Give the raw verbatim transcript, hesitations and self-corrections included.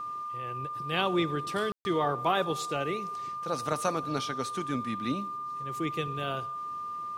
And now we return to our Bible study. Teraz wracamy do naszego studium Biblii. And if we can uh,